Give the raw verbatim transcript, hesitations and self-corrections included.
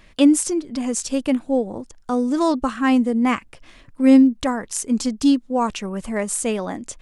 Instant it has taken hold, a little behind the neck, Grim darts into deep water with her assailant,